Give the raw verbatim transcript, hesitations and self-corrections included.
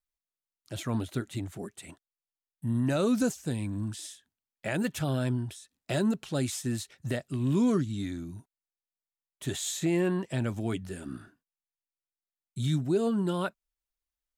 That's Romans thirteen fourteen. Know the things and the times and the places that lure you to sin and avoid them. You will not